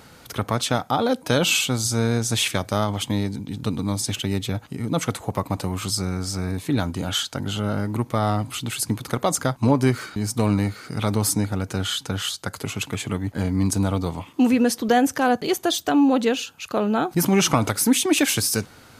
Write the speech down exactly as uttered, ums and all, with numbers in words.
Podkarpacia, ale też z, ze świata. Właśnie do, do nas jeszcze jedzie na przykład chłopak Mateusz z, z Finlandii aż. Także grupa przede wszystkim podkarpacka, młodych, zdolnych, radosnych, ale też, też tak troszeczkę się robi międzynarodowo. Mówimy studencka, ale jest też tam młodzież szkolna? Jest młodzież szkolna, tak. Zmieścimy się wszyscy.